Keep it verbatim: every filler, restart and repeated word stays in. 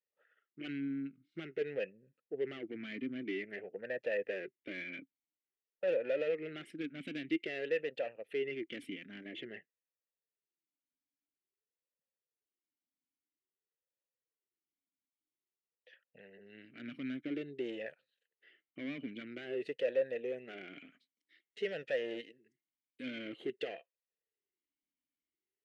มัน มันเป็นเหมือนอุปมาอุปไมยด้วยไหมหรือยังไงผมก็ไม่แน่ใจแต่แต่ เออแล้วแล้วแล้วนักแสดงนักแสดงที่แกเล่นเป็นจอห์นคอฟฟี่นี่คือแกเสียนานแล้วใช่ไหมอืมอันนั้นคนนั้นก็เล่นดีอะเพราะว่าผมจำได้ที่แกเล่นในเรื่องอ่าที่มันไปเอ่อขุดเจาะ